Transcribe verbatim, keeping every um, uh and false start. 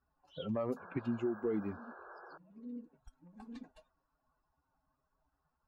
At the moment, the pigeons are all breeding.